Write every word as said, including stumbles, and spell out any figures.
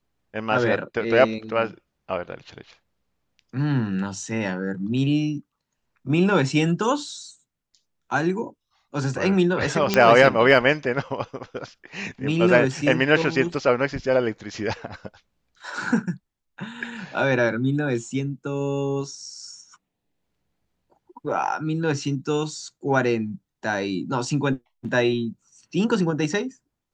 Es A más, mira, ver, te, te voy a, te voy a- en- a ver, dale, chale, chale. mm, no sé, a ver, mil, mil novecientos algo. O sea, está en Pues, mil, no- es en o mil sea, obvia- novecientos obviamente, ¿no? mil O sea, en mil novecientos. ochocientos aún no existía la electricidad. A ver, a ver, mil novecientos. ah, mil novecientos cuarenta y, no, cincuenta y cinco, cincuenta y seis.